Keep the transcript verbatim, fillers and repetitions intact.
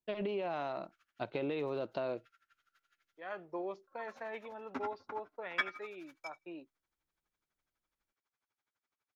Study या अकेले ही हो जाता है। यार दोस्त का ऐसा है कि मतलब दोस्त दोस्त तो है ही सही काफी।